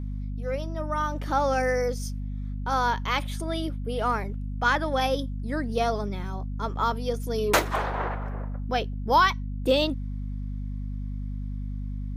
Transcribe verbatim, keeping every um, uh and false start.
You're in the wrong colors. Uh, actually, we aren't. By the way, you're yellow now. I'm obviously... Wait, what? Didn't...